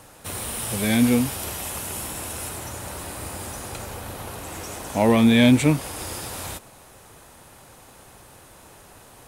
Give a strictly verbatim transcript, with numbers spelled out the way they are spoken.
for the engine. I'll run the engine.